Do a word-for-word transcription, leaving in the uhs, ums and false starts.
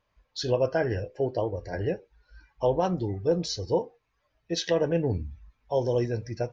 Si la batalla fou tal batalla, el bàndol vencedor és clarament un: el de la identitat.